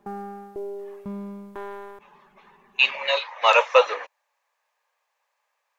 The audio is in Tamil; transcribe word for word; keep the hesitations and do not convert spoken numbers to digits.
இன்னல் மறப்பதும்